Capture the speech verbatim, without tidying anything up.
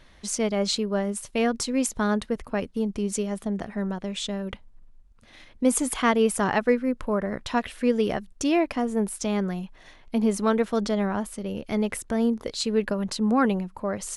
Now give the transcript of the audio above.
interested as she was, failed to respond with quite the enthusiasm that her mother showed. Missus Hattie saw every reporter talked freely of dear Cousin Stanley and his wonderful generosity, and explained that she would go into mourning, of course,